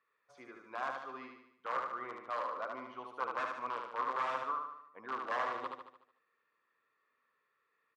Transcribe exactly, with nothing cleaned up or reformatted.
seed is naturally dark green in color. That means you'll spend less money on fertilizer and your lawn will look